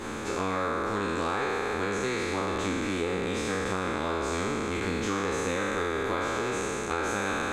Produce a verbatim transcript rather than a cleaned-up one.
are recorded live Wednesdays, one to two p m Eastern Time on Zoom. You can join us there for questions. Uh, sign up